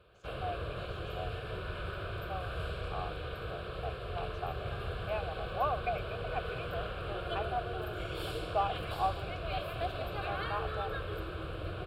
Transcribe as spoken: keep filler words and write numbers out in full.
Gotten all the way to the end and not done